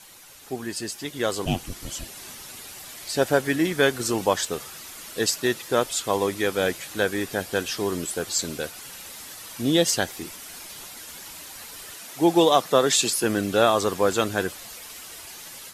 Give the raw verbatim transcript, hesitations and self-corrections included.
Publisistik yazılım, Səfəvilik və qızılbaşlıq, estetika, psixologiya və kütləvi təhtəl şuur müstəvisində. Niyə səhvi? Google axtarış sistemində Azərbaycan hərf